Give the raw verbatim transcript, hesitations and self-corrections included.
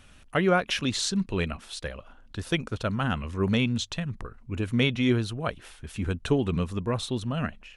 Are you actually simple enough, Stella, to think that a man of Romayne's temper would have made you his wife if you had told him of the Brussels marriage?